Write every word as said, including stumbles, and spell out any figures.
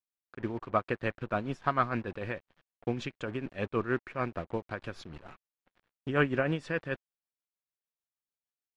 그리고 그 밖에 대표단이 사망한 데 대해 공식적인 애도를 표한다고 밝혔습니다. 이어 이란이 새 대